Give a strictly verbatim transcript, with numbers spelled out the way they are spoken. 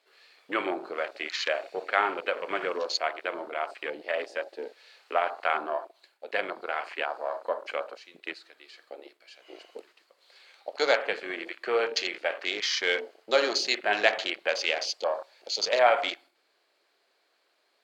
nyomonkövetése okán a magyarországi demográfiai helyzet láttán a, a demográfiával kapcsolatos intézkedések, a népesedéspolitika. A következő évi költségvetés nagyon szépen leképezi ezt, a, ezt az elvi